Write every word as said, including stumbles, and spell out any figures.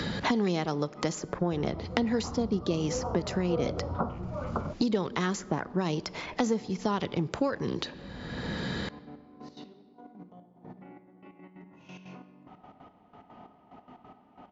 Henrietta looked disappointed, and her steady gaze betrayed it. You don't ask that right, as if you thought it important.